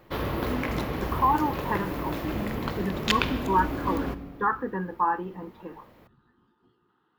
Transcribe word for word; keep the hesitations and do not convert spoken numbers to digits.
The caudal pedicel is a smoky black color, darker than the body and tail.